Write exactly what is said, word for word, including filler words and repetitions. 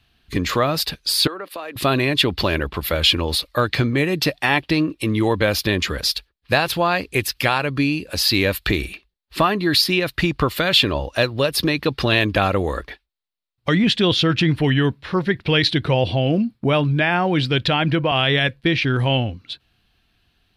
Entrust certified financial planner professionals are committed to acting in your best interest. That's why it's got to be a C F P. Find your C F P professional at lets make a plan dot org. Are you still searching for your perfect place to call home? Well, now is the time to buy at Fisher Homes.